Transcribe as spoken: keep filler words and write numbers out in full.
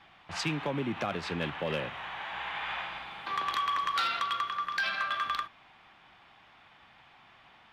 Cinco militares en el poder.